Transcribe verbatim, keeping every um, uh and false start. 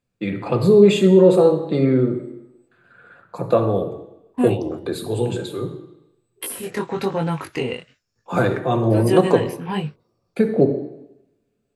ている和尾石黒さんっていう方のはい。本です。ご存知です？聞いたことがなくて、はい。あの、存じ上なんかげないです。はい。結構